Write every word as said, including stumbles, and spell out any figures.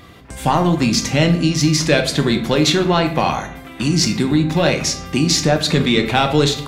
Follow these ten easy steps to replace your light bar. Easy to replace. These steps can be accomplished